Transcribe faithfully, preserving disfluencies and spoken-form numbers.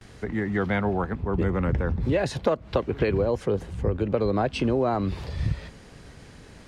But your, your men were working, were yeah. moving out there. Yes, I thought thought we played well for for a good bit of the match. You know, um,